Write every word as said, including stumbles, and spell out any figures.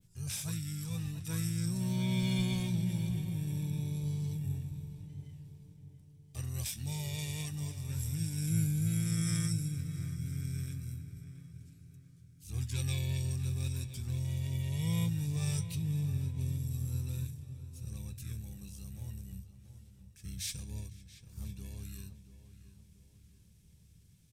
الحي القيوم الرحمن الرحيم ذو الجلال والإكرام وأتوب إليه. سلامتی امام زمانمون که این شبا هم دعای